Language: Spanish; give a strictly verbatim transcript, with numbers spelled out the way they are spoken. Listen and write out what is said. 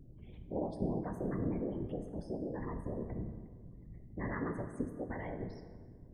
Ellos nunca se imaginan que es posible bajarse del tren. Nada más existe para ellos.